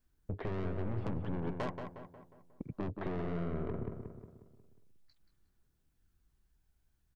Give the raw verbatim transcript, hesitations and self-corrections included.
Donc, euh, vraiment, ça ne me plaisait pas. Donc, euh,